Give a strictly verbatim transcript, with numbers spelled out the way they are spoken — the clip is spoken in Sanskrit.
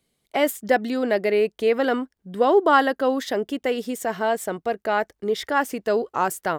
एस् डब्ल्यू नगरे केवलं द्वौ बालकौ शङ्कितैः सह सम्पर्कात् निष्कासितौ आस्ताम्।